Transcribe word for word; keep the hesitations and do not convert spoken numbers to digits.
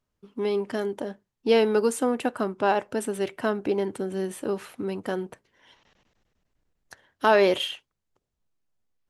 Me encanta. Y a mí me gusta mucho acampar, pues hacer camping, entonces, uff, me encanta. A ver,